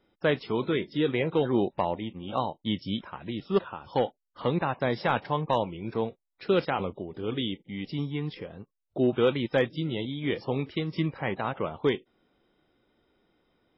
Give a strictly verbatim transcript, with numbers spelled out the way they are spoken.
在球队接连购入保利尼奥以及塔利斯卡后，恒大在夏窗报名中撤下了古德利与金英权。古德利在今年一月从天津泰达转会。